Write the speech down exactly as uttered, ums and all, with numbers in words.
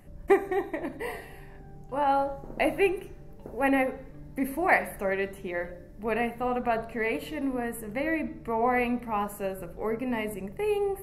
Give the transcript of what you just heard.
Well, I think when I, before I started here, what I thought about curation was a very boring process of organizing things